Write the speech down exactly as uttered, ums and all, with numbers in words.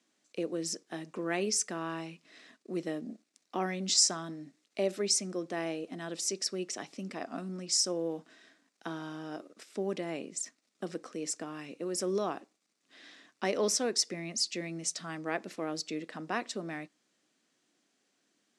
It was a grey sky with an orange sun every single day. And out of six weeks, I think I only saw uh, four days of a clear sky. It was a lot. I also experienced during this time, right before I was due to come back to America,